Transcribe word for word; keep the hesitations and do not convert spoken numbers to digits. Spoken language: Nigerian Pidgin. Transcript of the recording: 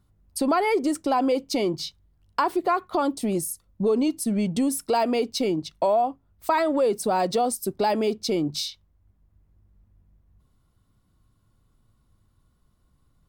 To manage dis climate change, African countries go need to reduce climate change or find way to adjust to climate change.